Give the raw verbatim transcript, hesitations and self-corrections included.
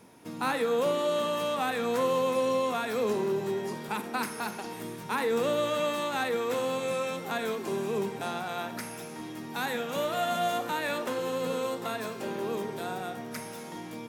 Ayo, ayo, ayo. Ayo, ayo, ayo. Ayo.